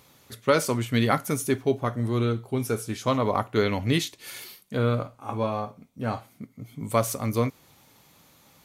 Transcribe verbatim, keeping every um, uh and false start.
Express, ob ich mir die Aktien ins Depot packen würde, grundsätzlich schon, aber aktuell noch nicht. Äh, aber ja, was ansonsten